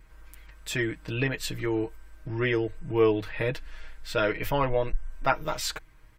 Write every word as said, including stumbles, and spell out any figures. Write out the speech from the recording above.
to the limits of your real world head. So if I want that, that's